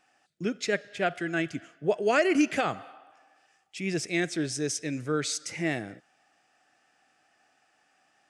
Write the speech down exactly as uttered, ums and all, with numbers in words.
Luke chapter nineteen. Why did he come? Jesus answers this in verse ten.